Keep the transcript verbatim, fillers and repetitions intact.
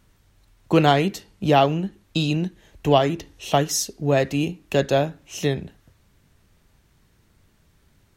Gwnaed, iawn, un, dwaed, llais, wedi, gyda, llyn.